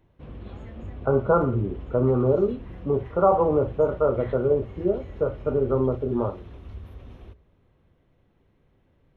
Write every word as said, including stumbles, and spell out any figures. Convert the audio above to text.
En canvi, Canyamel mostrava una certa decadència després del matrimoni.